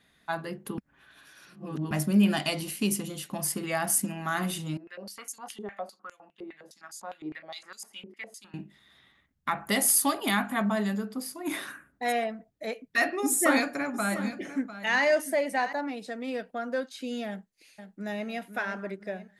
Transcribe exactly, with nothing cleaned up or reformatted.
e tudo. Mas, menina, é difícil a gente conciliar, assim, uma agenda. Não sei se você já passou por algum período assim na sua vida, mas eu sinto que, assim, até sonhar trabalhando, eu tô sonhando. É, é, Até no sonho então, eu trabalho, eu trabalho. ah, eu sei exatamente, amiga, quando eu tinha, né, minha fábrica,